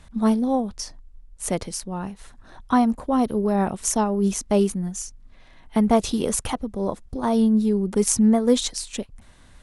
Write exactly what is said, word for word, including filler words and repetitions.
"My lord," said his wife, "I am quite aware of Saoui's baseness, and that he is capable of playing you this malicious trick.